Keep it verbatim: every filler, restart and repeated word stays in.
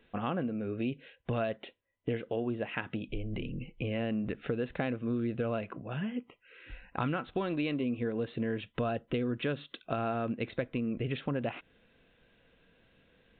going on in the movie, but there's always a happy ending. And for this kind of movie, they're like, what? I'm not spoiling the ending here, listeners, but they were just um, expecting, they just wanted to